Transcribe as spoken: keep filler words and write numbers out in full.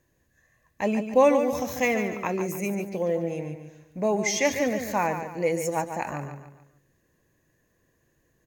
על יפול רוחכם על עזים מתרוננים, בואו שכם אחד לעזרת העם.